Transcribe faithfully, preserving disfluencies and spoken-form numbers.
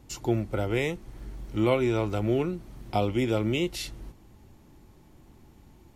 Es compra bé l'oli del damunt, el vi del mig